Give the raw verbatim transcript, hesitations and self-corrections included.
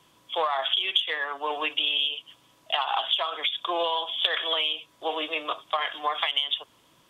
for our future? Will we be uh, a stronger school? Certainly. Will we be more financially